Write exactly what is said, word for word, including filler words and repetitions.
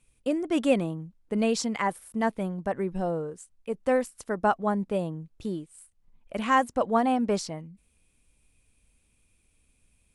In the beginning, the nation asks nothing but repose. It thirsts for but one thing, peace. It has but one ambition,